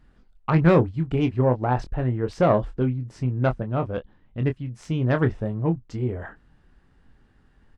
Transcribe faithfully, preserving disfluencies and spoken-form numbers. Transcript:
I know you gave your last penny yourself, though you'd seen nothing of it, and if you'd seen everything, oh dear!"